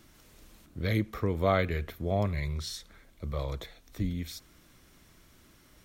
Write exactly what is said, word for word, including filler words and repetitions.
They provided warnings about thieves.